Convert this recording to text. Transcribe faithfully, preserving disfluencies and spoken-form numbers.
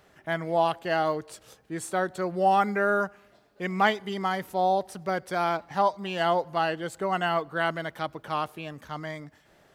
and walk out. If you start to wander, it might be my fault, but uh, help me out by just going out, grabbing a cup of coffee, and coming